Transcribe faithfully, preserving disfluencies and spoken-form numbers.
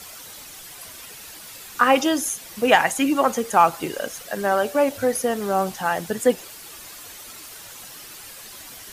I just, but yeah, I see people on TikTok do this, and they're like, right person, wrong time. But it's like,